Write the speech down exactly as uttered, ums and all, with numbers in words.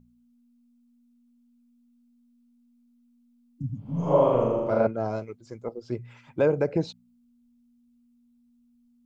No, no, para nada, no te sientas así. La verdad que